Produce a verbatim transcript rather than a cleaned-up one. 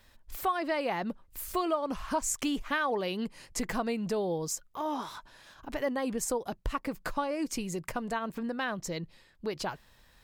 five a.m, full-on husky howling to come indoors. Oh, I bet the neighbours thought a pack of coyotes had come down from the mountain, which I...